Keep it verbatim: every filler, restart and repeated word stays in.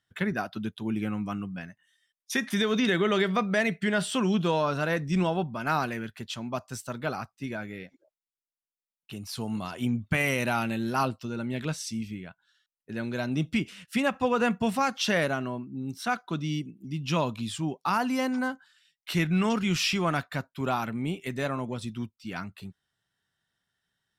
Per carità, ti ho detto quelli che non vanno bene. Se ti devo dire quello che va bene più in assoluto, sarei di nuovo banale, perché c'è un Battlestar Galactica che, che insomma impera nell'alto della mia classifica ed è un grande I P. Fino a poco tempo fa c'erano un sacco di, di giochi su Alien che non riuscivano a catturarmi ed erano quasi tutti anche in